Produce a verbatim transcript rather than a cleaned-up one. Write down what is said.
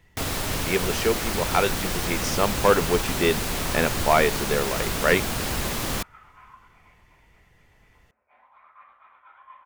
Be able to show people how to duplicate some part of what you did and apply it to their life, right?